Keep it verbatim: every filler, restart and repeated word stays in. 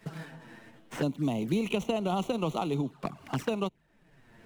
sänt mig. Vilka sänder? Han sänder oss allihopa. Han sänder oss